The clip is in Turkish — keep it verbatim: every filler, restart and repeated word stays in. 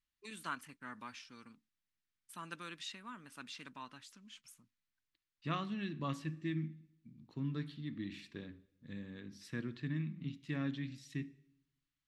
Bu yüzden tekrar başlıyorum. Sende böyle bir şey var mı? Mesela bir şeyle bağdaştırmış mısın? Ya az önce bahsettiğim konudaki gibi işte e, serotonin ihtiyacı